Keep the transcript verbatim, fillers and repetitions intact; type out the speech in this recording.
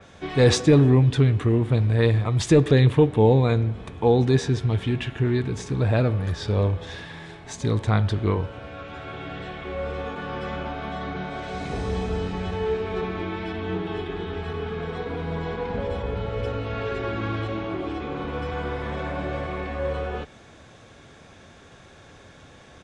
There's still room to improve, and hey, I'm still playing football, and all this is my future career that's still ahead of me, so still time to go.